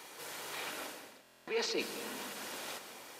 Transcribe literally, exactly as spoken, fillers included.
Racing.